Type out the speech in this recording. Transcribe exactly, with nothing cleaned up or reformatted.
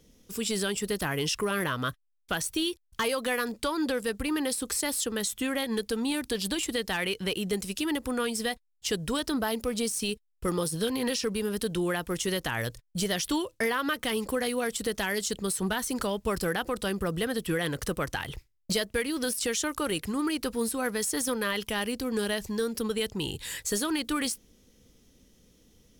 Fuqizon qytetarin, shkruan Rama. Pas tij, ajo garanton ndërveprimin e suksesshëm mes tyre në të mirë të çdo qytetari dhe identifikimin e punonjësve që duhet të mbajnë përgjegjësi për mosdhënien e shërbimeve të duhura për qytetarët. Gjithashtu, Rama ka inkurajuar qytetarët që të mos humbasin kohë por të raportojnë problemet e tyre në këtë portal. Gjatë periudhës qershor-korrik, numri i të punësuarve sezonal ka arritur në rreth nëntëmbëdhjetë mijë. Sezoni turist